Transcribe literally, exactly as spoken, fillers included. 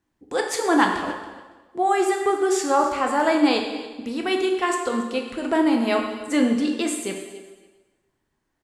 जोबोद सोमोनांथाव! बयजोंबो गोसोआव थाजालायनाय बेबायदि कास्टम केकफोर बानायनायाव जों दि एसेब